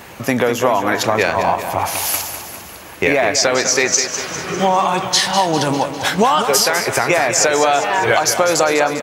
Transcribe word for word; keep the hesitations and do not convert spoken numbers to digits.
Something goes wrong, and it's like, yeah. oh, yeah. Yeah, yeah, so it's it's. Well, I told him what. What? Yeah, so uh, yeah. I suppose I um.